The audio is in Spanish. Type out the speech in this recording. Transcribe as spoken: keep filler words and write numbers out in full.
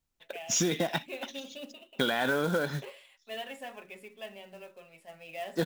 Sí, claro. Me da risa porque sí planeándolo con mis amigas,